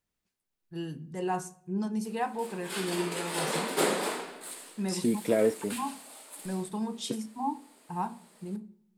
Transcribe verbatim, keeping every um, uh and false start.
l- de las, no, ni siquiera puedo creer que yo viví algo así. Me Sí, gustó claro, es que muchísimo, me gustó es, muchísimo. Ajá, dime.